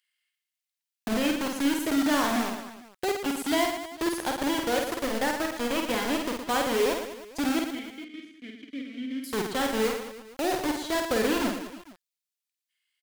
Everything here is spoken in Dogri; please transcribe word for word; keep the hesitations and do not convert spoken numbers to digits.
तुसीं समझाना पर इसलै तुस अपने बर्फ कंधा पर जेह्ड़े गैह्ने तुप्पा दे ओ, जिन्ने सोचा दे ओ, ओह् उस शा परे न।